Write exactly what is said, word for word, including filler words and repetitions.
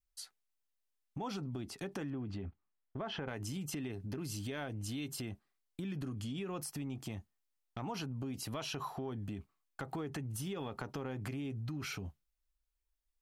Может быть, это люди, ваши родители, друзья, дети или другие родственники. А может быть, ваше хобби, какое-то дело, которое греет душу.